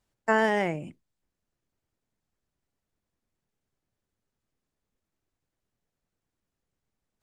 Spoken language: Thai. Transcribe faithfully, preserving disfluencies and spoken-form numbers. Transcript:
ใช่